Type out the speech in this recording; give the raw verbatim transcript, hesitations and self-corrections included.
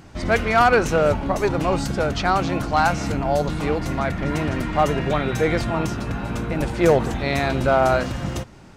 Spec Miata is uh, probably the most uh, challenging class in all the fields, in my opinion, and probably the, one of the biggest ones in the field. And uh,